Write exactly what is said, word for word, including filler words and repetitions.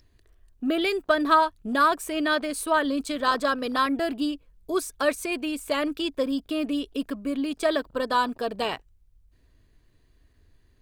मिलिंद पनहा नागसेना दे सोआलें च राजा मेनांडर गी उस अरसे दी सैनकी तरीकें दी इक बिरली झलक प्रदान करदा ऐ।